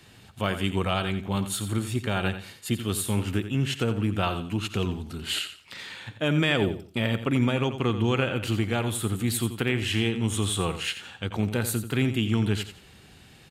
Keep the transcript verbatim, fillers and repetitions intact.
Vai vigorar enquanto se verificarem situações de instabilidade dos taludes. A Mel é a primeira operadora a desligar o serviço três G nos Açores. Acontece trinta e um de